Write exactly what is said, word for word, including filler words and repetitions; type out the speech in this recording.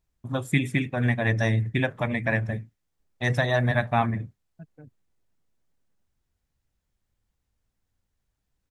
मतलब fill fill करने का रहता है, फिलअप करने का रहता है। ऐसा यार मेरा काम है। अच्छा।